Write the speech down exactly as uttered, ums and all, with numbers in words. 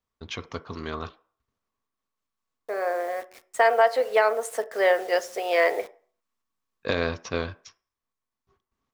Çok takılmıyorlar. Ha, sen daha çok yalnız takılıyorum diyorsun yani. Evet, evet.